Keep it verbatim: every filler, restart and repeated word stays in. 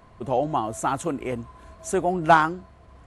有头毛三寸烟，所以讲人